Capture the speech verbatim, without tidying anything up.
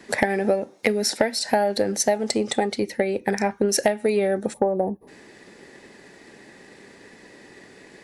Carnival. It was first held in seventeen twenty-three and happens every year before long.